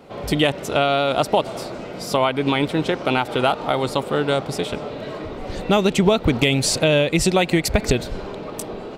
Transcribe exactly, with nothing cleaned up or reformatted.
to get uh, a spot. So I did my internship, and after that I was offered a position. Now that you work with games, uh, is it like you expected?